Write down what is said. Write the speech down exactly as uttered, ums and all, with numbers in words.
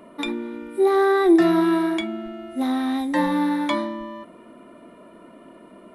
啦啦啦啦。